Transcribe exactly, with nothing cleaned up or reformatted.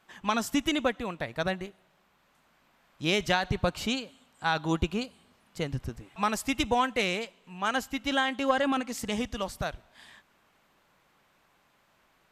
మన స్థితిని బట్టి ఉంటాయి కదండి. ఏ జాతి పక్షి ఆ గూటికి చెందుతుంది. మన స్థితి బాగుంటే మన స్థితి లాంటి వారే మనకి స్నేహితులు వస్తారు.